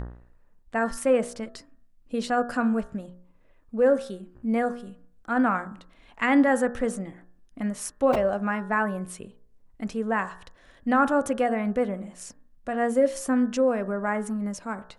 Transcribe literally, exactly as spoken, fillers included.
Thou sayest it, he shall come with me. Will he, nill he, unarmed, and as a prisoner, in the spoil of my valiancy. And he laughed, not altogether in bitterness, but as if some joy were rising in his heart.